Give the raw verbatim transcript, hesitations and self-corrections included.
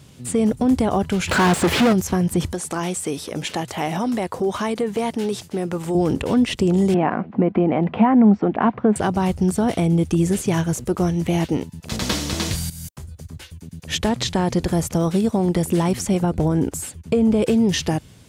und der Ottostraße vierundzwanzig bis dreißig im Stadtteil Homberg-Hochheide werden nicht mehr bewohnt und stehen leer. Mit den Entkernungs- und Abrissarbeiten soll Ende dieses Jahres begonnen werden. Stadt startet Restaurierung des Lifesaver-Brunnens in der Innenstadt.